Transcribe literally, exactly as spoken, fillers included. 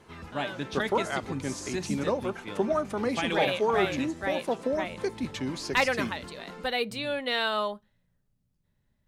Right. The trick is to consistently eighteen and over. For more information, call four oh two, four four four, five two six zero. I don't know how to do it, but I do know